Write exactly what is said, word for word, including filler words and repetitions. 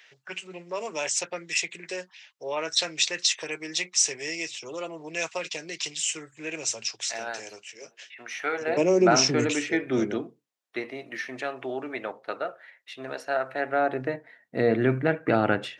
Çok kötü durumda ama Verstappen bir şekilde o araçtan bir şeyler çıkarabilecek bir seviyeye getiriyorlar ama bunu yaparken de ikinci sürücüleri mesela çok sıkıntı Evet. yaratıyor. Şimdi şöyle, Ben öyle ben şöyle düşünmek bir şey istiyorum. Aynen. duydum. Dediğin düşüncen doğru bir noktada. Şimdi mesela Ferrari'de e, Leclerc bir araç